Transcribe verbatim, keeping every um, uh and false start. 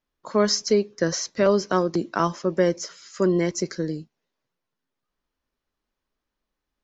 acrostic that spells out the alphabet phonetically.